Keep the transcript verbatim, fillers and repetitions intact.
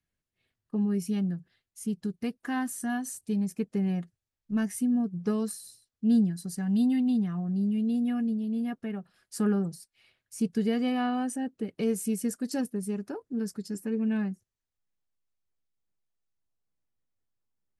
como diciendo, si tú te casas, tienes que tener máximo dos niños, o sea, un niño y niña, o niño y niño, niña y niña, pero solo dos. Si tú ya llegabas a, te- eh, sí, sí escuchaste, ¿cierto? ¿Lo escuchaste alguna vez?